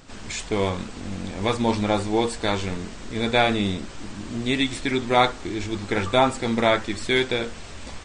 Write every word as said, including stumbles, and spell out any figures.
что возможен развод, скажем. Иногда они не регистрируют брак, живут в гражданском браке. Все это